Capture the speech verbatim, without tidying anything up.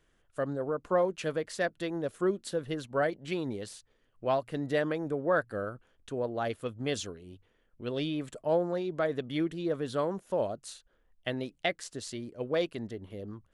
from the reproach of accepting the fruits of his bright genius while condemning the worker to a life of misery, relieved only by the beauty of his own thoughts and the ecstasy awakened in him